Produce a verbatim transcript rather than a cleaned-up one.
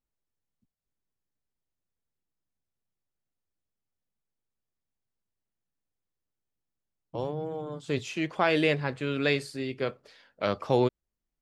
哦，所以区块链它就是类似一个呃